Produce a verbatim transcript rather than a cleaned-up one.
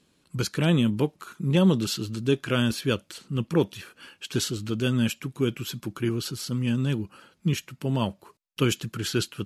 Безкрайният Бог няма да създаде краен свят. Напротив, ще създаде нещо, което се покрива със самия Него. Нищо по-малко. Той ще присъства